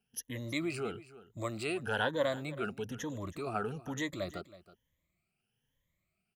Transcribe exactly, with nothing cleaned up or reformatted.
Individual म्हणजे घराघरांनी गणपतीच्यो मुर्त्यो हाडून पुजेक लायतात.